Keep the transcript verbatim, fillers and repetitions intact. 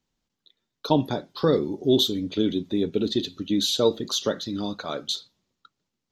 Compact Pro also included the ability to produce self-extracting archives.